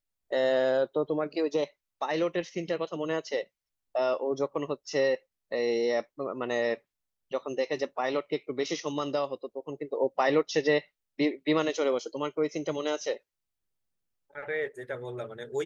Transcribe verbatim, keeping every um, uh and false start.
আহ, তো তোমার কি ওই যে পাইলটের সিনটার কথা মনে আছে? আহ, ও যখন হচ্ছে এই আহ, মানে যখন দেখে যে পাইলটকে একটু বেশি সম্মান দেওয়া হতো, তখন কিন্তু ও পাইলট সেজে বি- বিমানে চড়ে বসে। তোমার কি ওই সিনটা মনে আছে? আরে যেটা বললাম মানে ওই